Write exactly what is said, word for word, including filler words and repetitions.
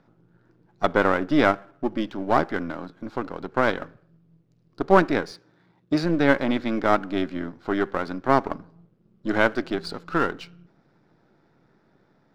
A better idea would be to wipe your nose and forgo the prayer. The point is, isn't there anything God gave you for your present problem? You have the gifts of courage.